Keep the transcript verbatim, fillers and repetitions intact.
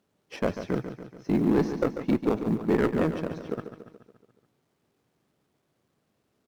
Chester. See list of people from Greater Manchester.